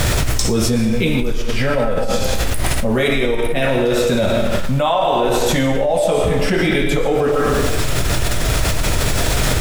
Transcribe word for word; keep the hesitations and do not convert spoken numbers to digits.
was an English journalist, a radio analyst, and a novelist who also contributed to over